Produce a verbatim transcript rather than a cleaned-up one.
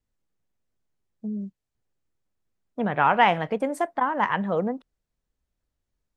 Ừ. Nhưng mà rõ ràng là cái chính sách đó là ảnh hưởng đến